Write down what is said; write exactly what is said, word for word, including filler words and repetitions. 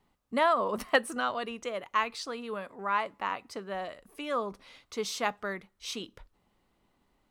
No, that's not what he did. Actually, he went right back to the field to shepherd sheep.